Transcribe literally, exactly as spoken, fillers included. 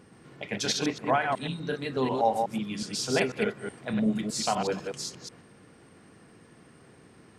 I can just click right in the middle of the selector and move it somewhere else.